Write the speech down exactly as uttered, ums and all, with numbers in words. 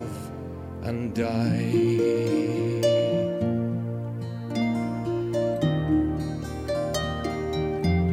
and die.